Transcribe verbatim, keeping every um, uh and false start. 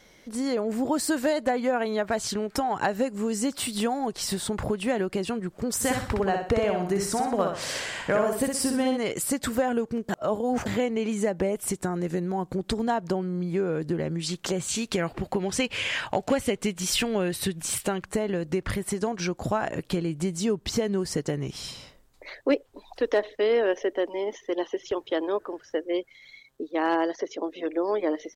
On vous recevait d'ailleurs il n'y a pas si longtemps avec vos étudiants qui se sont produits à l'occasion du concert pour la paix en décembre. Alors cette semaine s'est ouvert le concours Reine Elisabeth. C'est un événement incontournable dans le milieu de la musique classique. Alors pour commencer, en quoi cette édition se distingue-t-elle des précédentes? Je crois qu'elle est dédiée au piano cette année. Oui, tout à fait. Cette année, c'est la session piano, comme vous savez. Il y a la session violon, il y a la session